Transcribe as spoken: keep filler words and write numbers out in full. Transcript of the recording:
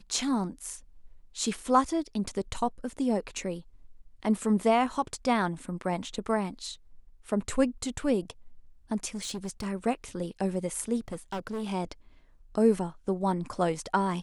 Chance! She fluttered into the top of the oak tree, and from there hopped down from branch to branch, from twig to twig, until she was directly over the sleeper's ugly head, over the one closed eye.